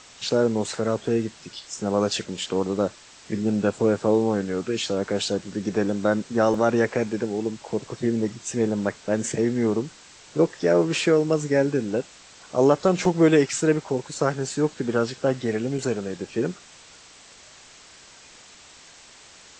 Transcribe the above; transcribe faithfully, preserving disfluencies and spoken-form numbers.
İşte Nosferatu'ya gittik. Sinemada çıkmıştı. Orada da William Dafoe falan oynuyordu. İşte arkadaşlar dedi gidelim. Ben yalvar yakar dedim. Oğlum korku filmine gitmeyelim bak ben sevmiyorum. Yok ya bir şey olmaz gel dediler. Allah'tan çok böyle ekstra bir korku sahnesi yoktu. Birazcık daha gerilim üzerineydi film.